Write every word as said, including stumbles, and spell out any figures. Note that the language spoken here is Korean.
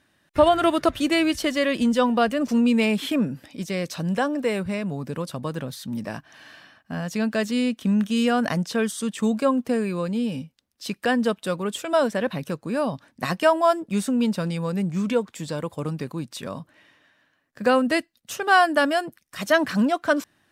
법원으로부터 비대위 체제를 인정받은 국민의힘, 이제 전당대회 모드로 접어들었습니다. 아, 지금까지 김기현, 안철수, 조경태 의원이 직간접적으로 출마 의사를 밝혔고요. 나경원, 유승민 전 의원은 유력 주자로 거론되고 있죠. 그 가운데 출마한다면 가장 강력한